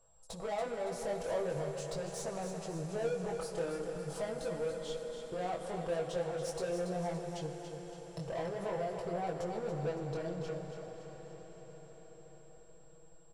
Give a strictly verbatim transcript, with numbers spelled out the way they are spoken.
Brown knows Saint Oliver to take someone to the very bookstore in front of which the artful Berger had stolen the handkerchief, and Oliver went without dreaming of any danger.